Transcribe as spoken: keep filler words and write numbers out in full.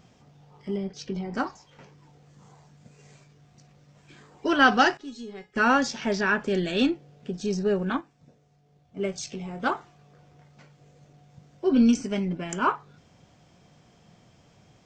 على هذا الشكل هذا. ولابا كيجي هكا شي حاجه عاطيه للعين، كتجي زويونه على هذا الشكل هذا. وبالنسبه للنباله